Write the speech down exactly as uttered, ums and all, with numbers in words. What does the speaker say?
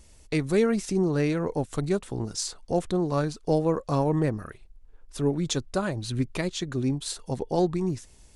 A very thin layer of forgetfulness often lies over our memory, through which at times we catch a glimpse of all beneath.